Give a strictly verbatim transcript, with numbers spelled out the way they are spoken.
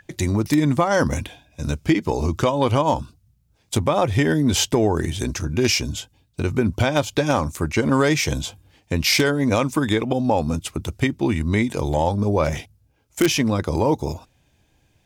connecting with the environment and the people who call it home. It's about hearing the stories and traditions that have been passed down for generations and sharing unforgettable moments with the people you meet along the way. Fishing like a local